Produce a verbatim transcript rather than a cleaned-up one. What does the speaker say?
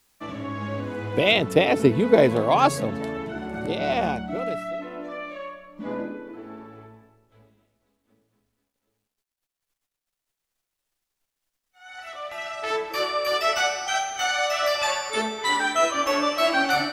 Fantastic. You guys are awesome. Yeah, goodness.